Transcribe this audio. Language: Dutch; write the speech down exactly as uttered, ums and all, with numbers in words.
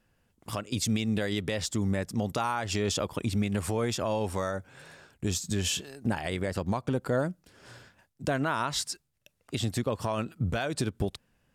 gewoon iets minder je best doen met montages. Ook gewoon iets minder voice-over. Dus, dus nou ja, je werd wat makkelijker. Daarnaast is natuurlijk ook gewoon buiten de podcast